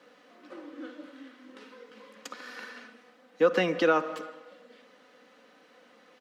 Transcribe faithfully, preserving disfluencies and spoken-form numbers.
Jag tänker att